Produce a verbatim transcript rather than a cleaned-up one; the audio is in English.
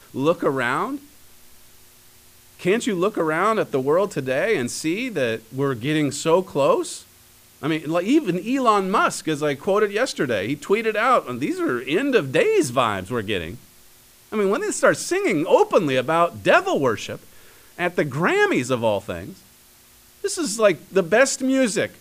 look around? Can't you look around at the world today and see that we're getting so close? I mean, like even Elon Musk, as I quoted yesterday, he tweeted out, and these are end of days vibes we're getting. I mean, when they start singing openly about devil worship at the Grammys of all things, this is like the best music